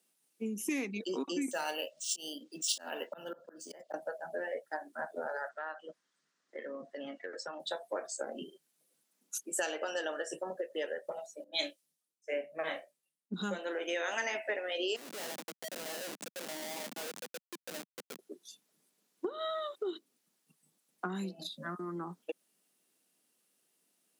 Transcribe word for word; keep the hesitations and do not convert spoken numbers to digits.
¿En serio? Y, y sale, sí, y sale cuando los policías están tratando de calmarlo, de agarrarlo, pero tenían que usar mucha fuerza y, y sale cuando el hombre así como que pierde el conocimiento, se desmaya. Cuando lo llevan a la enfermería, ay, no, no.